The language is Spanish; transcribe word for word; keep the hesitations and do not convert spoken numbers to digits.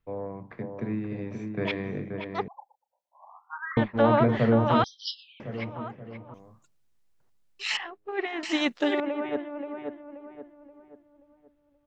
Oh, qué triste. ¿Cómo que estar enfermo? Pobrecito, yo le voy a...